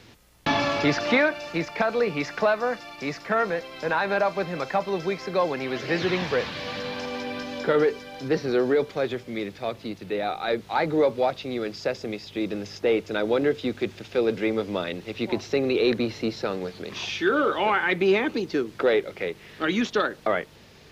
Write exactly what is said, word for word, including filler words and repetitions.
He's cute, he's cuddly, he's clever, he's Kermit, and I met up with him a couple of weeks ago when he was visiting Britain. Kermit, this is a real pleasure for me to talk to you today. I, I, I grew up watching you in Sesame Street in the States, and I wonder if you could fulfill a dream of mine, if you could sing the A B C song with me. Sure. Oh, I'd be happy to. Great, okay. All right, you start. All right.